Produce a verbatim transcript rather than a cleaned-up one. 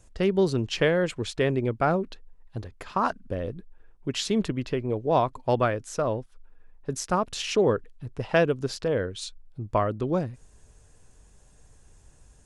Tables and chairs were standing about, and a cot bed, which seemed to be taking a walk all by itself, had stopped short at the head of the stairs and barred the way.